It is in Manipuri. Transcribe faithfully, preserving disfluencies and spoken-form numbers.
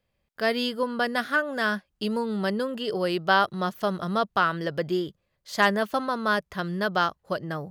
ꯀꯔꯤꯒꯨꯝꯕ ꯅꯍꯥꯛꯅ ꯏꯃꯨꯡ ꯃꯅꯨꯡꯒꯤ ꯑꯣꯏꯕ ꯃꯐꯝ ꯑꯃ ꯄꯥꯝꯂꯕꯗꯤ ꯁꯥꯟꯅꯐꯝ ꯑꯃ ꯊꯝꯅꯕ ꯍꯣꯠꯅꯧ꯫